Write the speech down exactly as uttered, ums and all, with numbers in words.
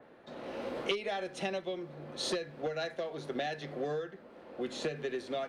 Eight out of ten of them said what I thought was the magic word, which said that it's not